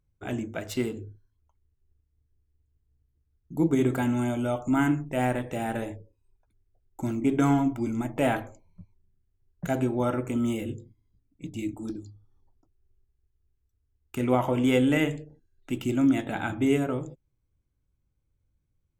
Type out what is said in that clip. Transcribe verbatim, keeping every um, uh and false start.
alip acel gubedo ka nwoyo lok man tere tere kun gidongo bul matek ka giwoto ki myel idye gudu kilwoko lyelle pi kilomita abiro